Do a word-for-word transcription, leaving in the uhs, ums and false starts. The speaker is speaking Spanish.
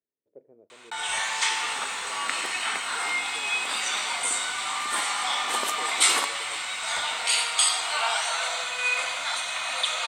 personas